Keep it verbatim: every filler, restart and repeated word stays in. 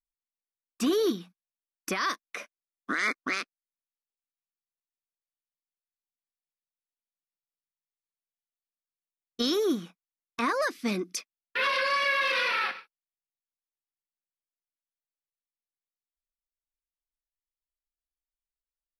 D. Duck. E. Elephant.